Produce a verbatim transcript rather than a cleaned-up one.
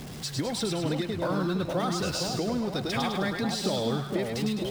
You also don't want to get burned in the process. Going with a top-ranked installer, fifteen